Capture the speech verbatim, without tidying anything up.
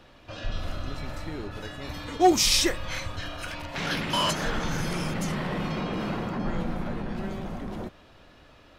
I'm missing two, but I can't. Oh shit!